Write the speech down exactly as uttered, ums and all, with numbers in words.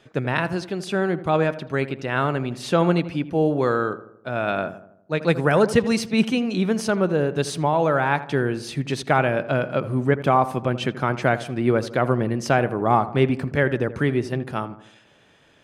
the math is concerned, we'd probably have to break it down. I mean, so many people were, uh, like, like relatively speaking, even some of the, the smaller actors who just got a, a, a, who ripped off a bunch of contracts from the U S government inside of Iraq, maybe compared to their previous income,